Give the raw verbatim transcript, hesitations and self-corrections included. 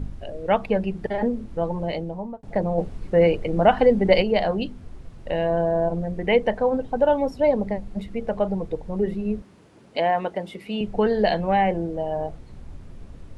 آه، راقية جدا، رغم ان هم كانوا في المراحل البدائية قوي. آه، من بداية تكون الحضارة المصرية ما كانش فيه التقدم التكنولوجي، آه، ما كانش فيه كل انواع